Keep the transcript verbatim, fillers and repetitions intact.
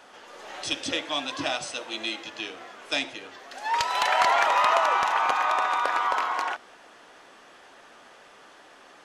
to take on the tasks that we need to do. Thank you.